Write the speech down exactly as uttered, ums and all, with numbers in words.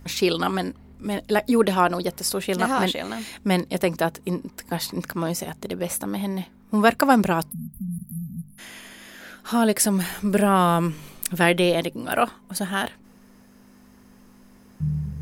skillnad, men, men eller, jo, det har nog jättestor skillnad, men, skillnad. Men jag tänkte att inte, kanske inte kan man ju säga att det är det bästa med henne. Hon verkar vara en bra, ha liksom bra värderingar och, och så här.